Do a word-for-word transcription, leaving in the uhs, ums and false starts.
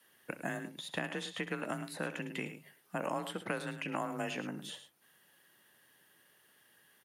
and statistical uncertainty are also present in all measurements.